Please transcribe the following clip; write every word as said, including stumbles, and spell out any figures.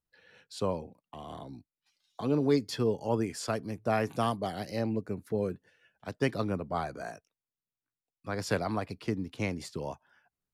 So um, I'm gonna wait till all the excitement dies down, but I am looking forward. I think I'm gonna buy that. Like I said, I'm like a kid in the candy store.